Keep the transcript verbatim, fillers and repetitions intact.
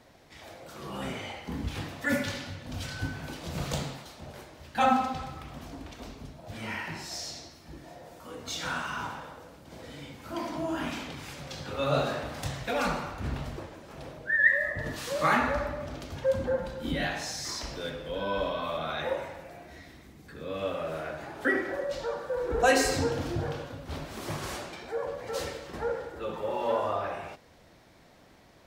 Free. Come. Yes. Good job. Good boy. Good. Come on. Fine? Yes. Good boy. Good. Free. Place. Good boy.